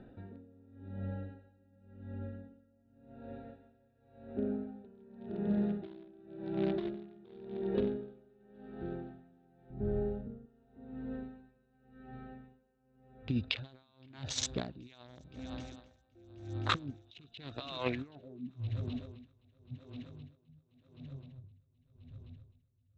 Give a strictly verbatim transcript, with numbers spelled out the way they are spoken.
بیکران است دریا کوچک قایق